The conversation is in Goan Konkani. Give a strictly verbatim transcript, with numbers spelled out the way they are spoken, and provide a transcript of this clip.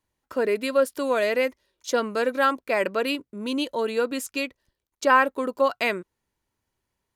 खरेदी वस्तू वळेरेंत शंबर gram Cadbury mini Oreo biscuit, चार कु़डको एम.